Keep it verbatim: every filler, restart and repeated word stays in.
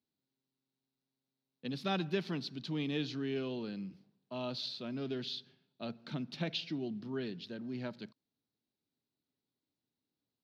And it's not a difference between Israel and us. I know there's a contextual bridge that we have to